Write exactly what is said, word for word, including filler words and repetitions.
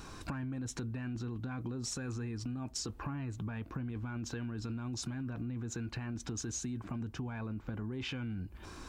Prime Minister Denzil Douglas says he is not surprised by Premier Van Semmery's announcement that Nevis intends to secede from the two-island federation.